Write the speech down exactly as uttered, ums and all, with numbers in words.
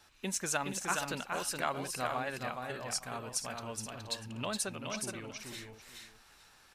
Insgesamt, Insgesamt achte Ausgabe mittlerweile der Wahlausgabe zwanzig neunzehn und im Studio.